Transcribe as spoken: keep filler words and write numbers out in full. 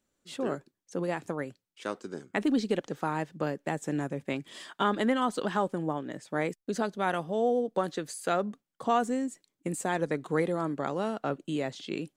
Sure. So we got three. Shout to them. I think we should get up to five, but that's another thing. Um, and then also health and wellness, right? We talked about a whole bunch of sub causes inside of the greater umbrella of E S G.